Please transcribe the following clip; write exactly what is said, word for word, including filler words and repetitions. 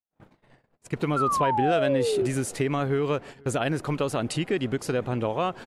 Es gibt immer so zwei Bilder, wenn ich dieses Thema höre. Das eine kommt aus der Antike, die Büchse der Pandora.